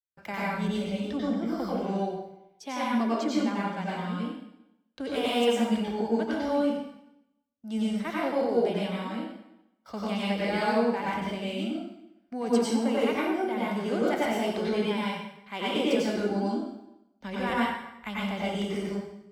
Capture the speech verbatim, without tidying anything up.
Cao nhìn thấy thùng nước khổng lồ, chàng bỗng chừng lòng và nói: tôi e rằng mình thuộc mất thôi. Nhưng Hắc Hổ cổ bèn nói: không nhanh vậy đâu, bạn thần lính. Mùa chúng gây khát nước đang thiếu dạ dày tôi đây này, hãy để cho tôi uống. Nói đoạn, anh ta đi từ